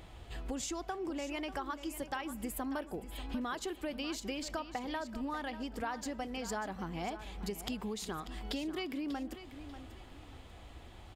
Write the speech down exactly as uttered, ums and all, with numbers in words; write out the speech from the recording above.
पुरुषोत्तम गुलेरिया ने कहा कि सत्ताईस दिसंबर को हिमाचल प्रदेश देश का पहला धुआं रहित राज्य बनने जा रहा है, जिसकी घोषणा केंद्रीय गृह मंत्री